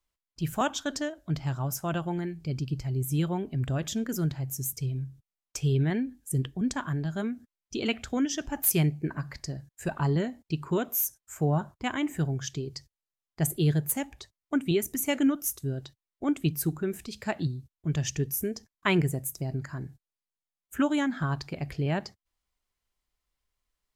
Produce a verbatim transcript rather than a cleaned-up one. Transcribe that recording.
Die Fortschritte und Herausforderungen der Digitalisierung im deutschen Gesundheitssystem. Themen sind unter anderem die elektronische Patientenakte für alle, die kurz vor der Einführung steht, das E-Rezept und wie es bisher genutzt wird und wie zukünftig K I unterstützend eingesetzt werden kann. Florian Hartke erklärt,